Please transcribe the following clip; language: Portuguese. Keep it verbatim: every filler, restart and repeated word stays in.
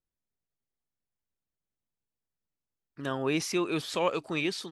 Não, esse eu, eu só eu conheço